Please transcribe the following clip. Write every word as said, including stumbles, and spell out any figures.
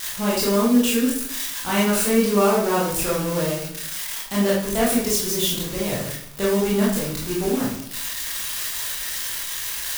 Why, to own the truth, I am afraid you are rather thrown away, and that with every disposition to bear, there will be nothing to be borne.